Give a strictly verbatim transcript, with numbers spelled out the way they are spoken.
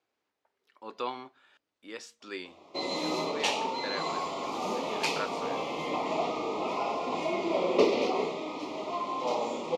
o tom, jestli člověk, kterého nepracuje,